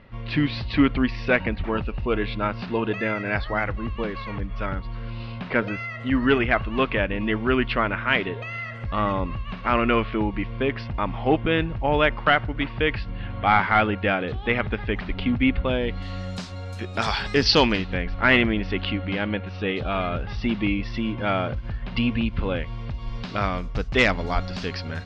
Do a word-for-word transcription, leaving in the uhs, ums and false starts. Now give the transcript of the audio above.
two, two or three seconds worth of footage, and I slowed it down, and that's why I had to replay it so many times, because it's, you really have to look at it, and they're really trying to hide it. Um, I don't know if it will be fixed. I'm hoping all that crap will be fixed, but I highly doubt it. They have to fix the Q B play. Uh, it's so many things. I didn't mean to say Q B. I meant to say uh, C B, C, uh, D B play. Um, but they have a lot to fix, man.